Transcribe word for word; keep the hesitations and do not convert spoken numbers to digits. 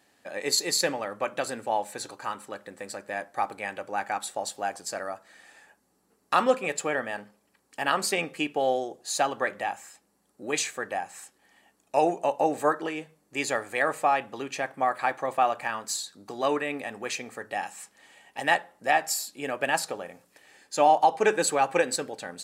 uh, is, is similar, but does involve physical conflict and things like that, propaganda, black ops, false flags, et cetera. I'm looking at Twitter, man, and I'm seeing people celebrate death, wish for death. O- overtly, these are verified blue check mark, high-profile accounts gloating and wishing for death. And that that's, you know, been escalating. So I'll, I'll put it this way. I'll put it in simple terms.